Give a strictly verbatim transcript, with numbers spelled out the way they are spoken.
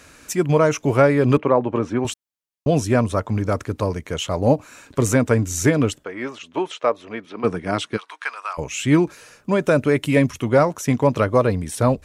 Cia de Moraes Correia, natural do Brasil, onze anos à comunidade católica Shalom, presente em dezenas de países, dos Estados Unidos a Madagascar, do Canadá ao Chile. No entanto, é aqui em Portugal que se encontra agora em missão